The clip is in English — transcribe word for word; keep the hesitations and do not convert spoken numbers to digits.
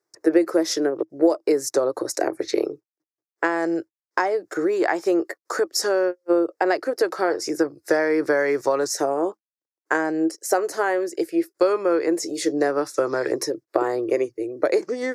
the big question of what is dollar cost averaging? And I agree. I think crypto and like cryptocurrencies are very, very volatile. And sometimes if you FOMO into, you should never FOMO into buying anything. But if you